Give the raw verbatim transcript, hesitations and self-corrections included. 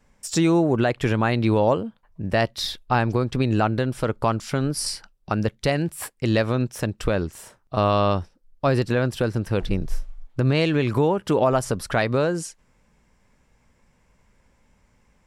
Stu would like to remind you all that I am going to be in London for a conference on the tenth, eleventh and twelfth. Uh, or is it eleventh, twelfth and thirteenth? The mail will go to all our subscribers